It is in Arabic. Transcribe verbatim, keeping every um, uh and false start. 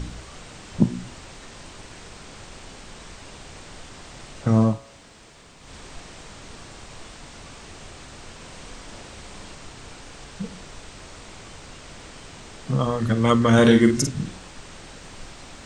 اه. اه كان لاعب مهاري جدا.